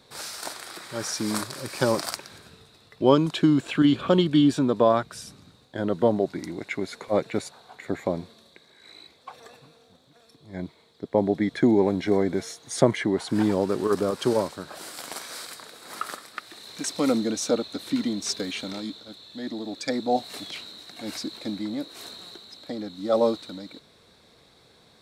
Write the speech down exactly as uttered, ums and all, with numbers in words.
I see, I count one, two, three honeybees in the box and a bumblebee, which was caught just for fun. And the bumblebee too will enjoy this sumptuous meal that we're about to offer. At this point I'm going to set up the feeding station. I, I've made a little table which makes it convenient. It's painted yellow to make it